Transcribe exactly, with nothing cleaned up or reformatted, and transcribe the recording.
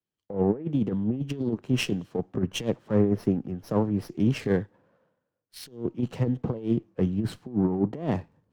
already the major location for project financing in Southeast Asia, so it can play a useful role there.